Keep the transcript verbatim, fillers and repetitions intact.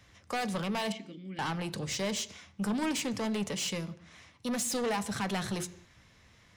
כל הדברים האלה שגרמו לעם להתרושש, גרמו לשלטון להתעשר. אם אסור לאף אחד להחליף